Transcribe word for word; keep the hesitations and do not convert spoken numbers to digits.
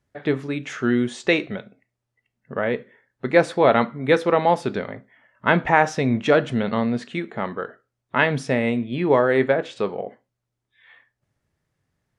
objectively true statement, right? But guess what? I'm, guess what I'm also doing? I'm passing judgment on this cucumber. I'm saying you are a vegetable.